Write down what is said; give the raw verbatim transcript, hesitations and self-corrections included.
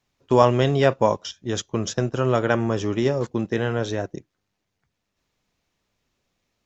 Actualment hi ha pocs, i es concentren la gran majoria al continent asiàtic.